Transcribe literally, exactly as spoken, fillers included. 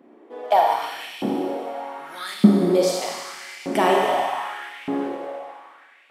One mission guided.